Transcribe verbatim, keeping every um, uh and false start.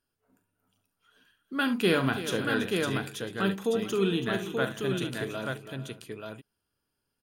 Mewn geometreg elliptig, mae pob dwy linell perpendicular